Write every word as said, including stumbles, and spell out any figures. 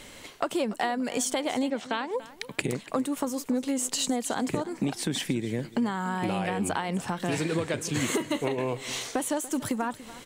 Okay, ähm, ich stelle dir einige Fragen. Okay. Und du versuchst möglichst schnell zu antworten. Okay. Nicht zu schwierig, ja? Nein, Nein, ganz einfache. Wir sind immer ganz lieb. Oh, oh. Was hörst du privat?